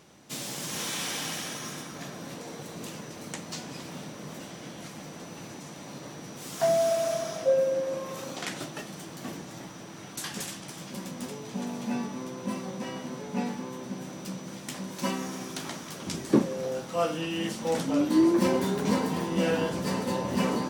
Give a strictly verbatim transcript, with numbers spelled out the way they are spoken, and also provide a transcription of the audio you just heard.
Kali